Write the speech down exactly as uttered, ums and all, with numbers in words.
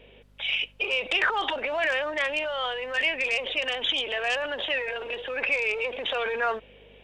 Eh, Tejo, porque bueno, es un amigo de mi marido que le decían así, la verdad no sé de dónde surge este sobrenombre.